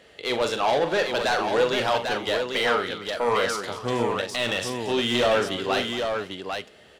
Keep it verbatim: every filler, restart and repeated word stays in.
It wasn't all of it, it but that really it, helped him get really Barry, Torres, Cahoon, Ennis, Pugliarvi, like, like